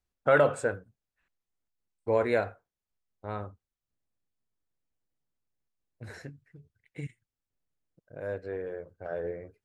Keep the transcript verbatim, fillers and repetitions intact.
Third option. Gauriya. हाँ। अरे भाई।